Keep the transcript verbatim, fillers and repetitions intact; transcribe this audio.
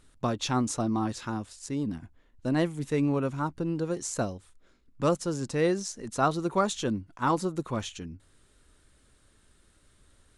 by chance I might have seen her, then everything would have happened of itself. But as it is, it's out of the question, out of the question.